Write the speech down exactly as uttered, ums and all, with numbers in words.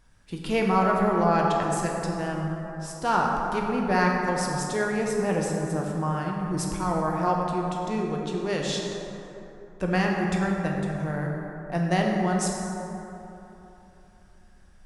She came out of her lodge and said to them, "Stop, give me back those mysterious medicines of mine, whose power helped you to do what you wished." The man returned them to her, and then once